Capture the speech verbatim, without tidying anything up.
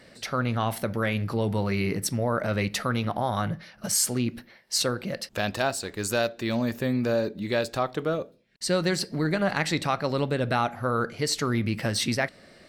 turning off the brain globally. It's more of a turning on a sleep circuit. Fantastic. Is that the only thing that you guys talked about? So there's, we're going to actually talk a little bit about her history because she's actually